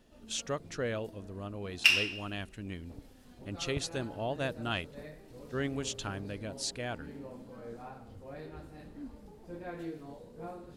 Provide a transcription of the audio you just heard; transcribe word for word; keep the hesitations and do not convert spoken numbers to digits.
struck trail of the runaways late one afternoon and chased them all that night, during which time they got scattered.